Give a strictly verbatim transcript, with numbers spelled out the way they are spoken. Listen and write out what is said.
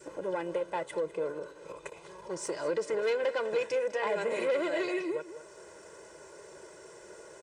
ഒരു one day patch വർക്കേ ഉള്ളൂ. ഒരു സിനിമയും കൂടെ കംപ്ലീറ്റ് ചെയ്തിട്ടാണ്